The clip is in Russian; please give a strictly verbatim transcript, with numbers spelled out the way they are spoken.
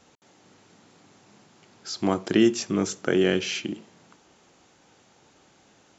смотреть настоящий